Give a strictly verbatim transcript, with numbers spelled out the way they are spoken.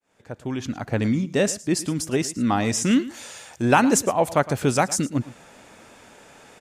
Katholischen Akademie des Bistums Dresden-Meißen, Landesbeauftragter für Sachsen und